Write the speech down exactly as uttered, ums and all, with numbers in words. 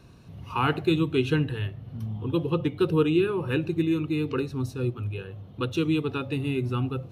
Heart के जो patient हैं उनको बहुत दिक्कत हो रही है और हेल्थ के लिए उनकी एक बड़ी समस्या ही बन गया है। बच्चे भी ये बताते हैं एग्ज़ाम का